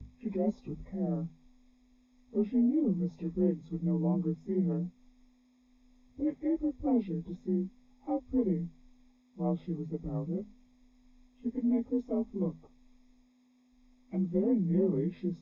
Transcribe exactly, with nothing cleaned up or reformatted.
She dressed with care, though she knew Mister Briggs would no longer see her. But it gave her pleasure to see how pretty, while she was about it, she could make herself look. And very nearly she